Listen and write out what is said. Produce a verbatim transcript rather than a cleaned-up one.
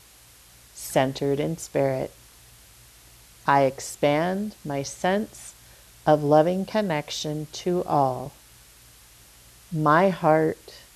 centered in spirit. I expand my sense of loving connection to all. My heart